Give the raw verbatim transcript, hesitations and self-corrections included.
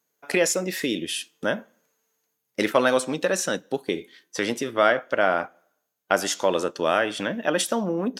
criação de filhos, né? Ele fala um negócio muito interessante, porque se a gente vai para as escolas atuais, né, elas estão muito